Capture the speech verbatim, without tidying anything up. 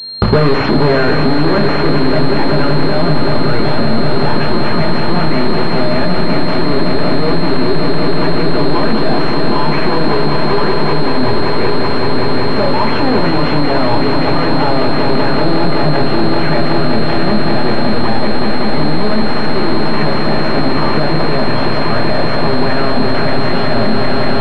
Place where New York City Economic Development Corporation is actually transforming its land into what will be, I think, the largest offshore wind port in the United States. So offshore wind, as you know, is part of the Yahoo energy transformation that is underway. And New York City has set some incredibly ambitious targets around the transition